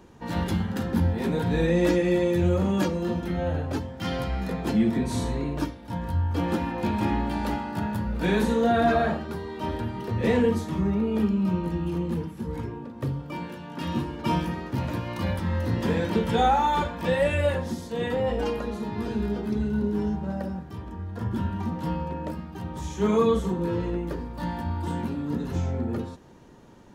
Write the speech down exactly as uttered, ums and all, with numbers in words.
In the dead of night, you can see there's a light, and it's clean and free. And the darkness says goodbye, shows away.